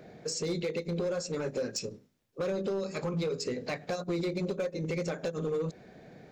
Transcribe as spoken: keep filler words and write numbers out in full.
সেই ডেটে কিন্তু ওরা সিনেমা দেখতে যাচ্ছে। এবার হয়তো এখন কি হচ্ছে, একটা উইকে কিন্তু প্রায় তিন থেকে চারটা নতুন নতুন